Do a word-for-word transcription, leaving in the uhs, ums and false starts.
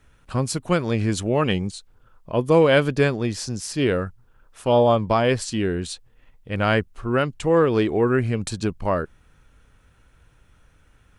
Consequently, his warnings, although evidently sincere, fall on biased ears, and I peremptorily order him to depart.